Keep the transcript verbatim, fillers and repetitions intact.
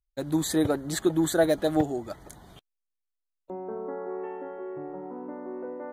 दूसरे का, जिसको दूसरा कहते हैं वो होगा।